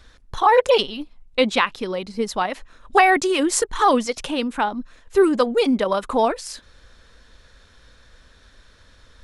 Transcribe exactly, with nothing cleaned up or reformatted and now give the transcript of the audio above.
"Partly," ejaculated his wife. "Where do you suppose it came from? Through the window, of course."